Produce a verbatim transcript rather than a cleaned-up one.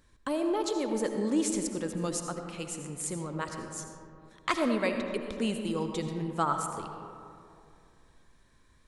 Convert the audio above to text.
I imagine it was at least as good as most other cases in similar matters. At any rate, it pleased the old gentleman vastly.